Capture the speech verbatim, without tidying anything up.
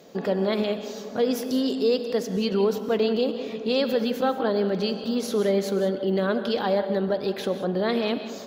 करना है और इसकी एक तस्बीह रोज़ पढ़ेंगे। ये वजीफ़ा कुरान मजीद की सूरह सूरह इनाम की आयत नंबर एक सौ पंद्रह है।